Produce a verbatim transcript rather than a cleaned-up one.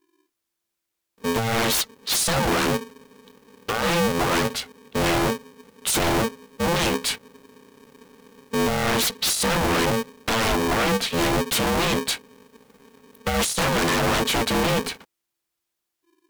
There's someone I want you to meet. There's someone I want you to meet. There's someone I want you to meet.